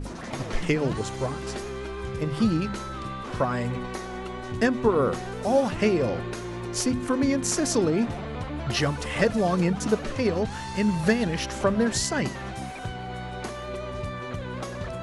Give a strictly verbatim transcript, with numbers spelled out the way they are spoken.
a pail was brought, and he, crying, "Emperor, all hail! Seek for me in Sicily," jumped headlong into the pail and vanished from their sight.